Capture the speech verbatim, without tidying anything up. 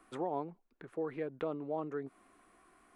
was wrong before he had done wandering.